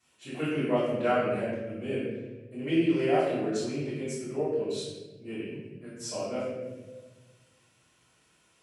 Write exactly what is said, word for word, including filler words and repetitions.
She quickly brought them down and handed them in, and immediately afterwards leaned against the doorpost, knitting, and saw nothing.